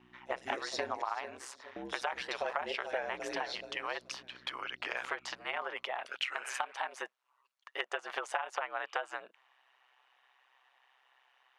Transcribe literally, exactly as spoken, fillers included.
and everything aligns, there's actually a pressure the next time you do it, to do it again, for it to nail it again. That's right. And sometimes it it doesn't feel satisfying when it doesn't.